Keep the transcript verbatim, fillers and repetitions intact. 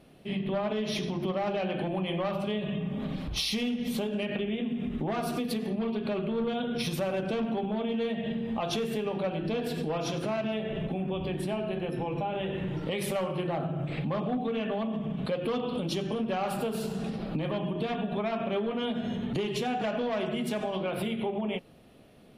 spirituale și culturale ale comunii noastre și să ne primim oaspeții cu multă căldură și să arătăm comorile acestei localități o așezare cu un potențial de dezvoltare extraordinar. Mă bucur enorm că tot începând de astăzi ne vom putea bucura împreună de cea de-a doua ediție a monografiei comunei